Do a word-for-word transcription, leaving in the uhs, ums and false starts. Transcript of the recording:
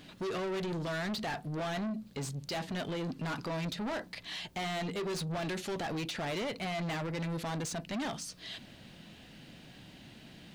we already learned that one is definitely not going to work. And it was wonderful that we tried it, and now we're going to move on to something else.